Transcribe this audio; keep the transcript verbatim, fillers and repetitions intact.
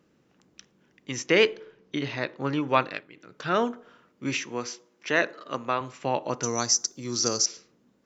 Instead, it had only one admin account, which was shared among four authorised users.